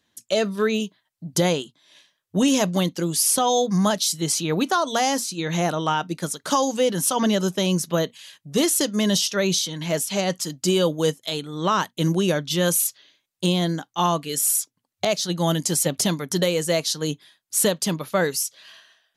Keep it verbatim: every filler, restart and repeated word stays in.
every day. We have went through so much this year. We thought last year had a lot because of COVID and so many other things, but this administration has had to deal with a lot, and we are just in August, actually going into September. Today is actually September first.